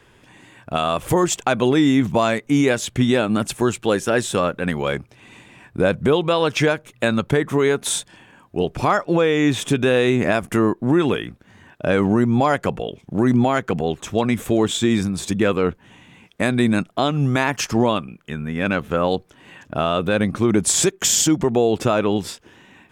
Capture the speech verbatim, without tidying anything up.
Uh, first, I believe, by E S P N, that's the first place I saw it anyway, that Bill Belichick and the Patriots will part ways today after really a remarkable, remarkable twenty-four seasons together, ending an unmatched run in the N F L uh, that included six Super Bowl titles